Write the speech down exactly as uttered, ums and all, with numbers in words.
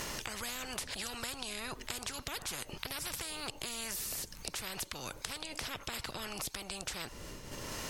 around your menu and your budget. Another thing is transport. Can you cut back on spending transport?